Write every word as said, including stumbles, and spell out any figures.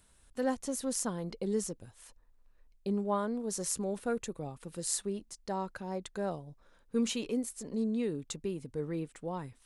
The letters were signed Elizabeth. In one was a small photograph of a sweet, dark-eyed girl whom she instantly knew to be the bereaved wife.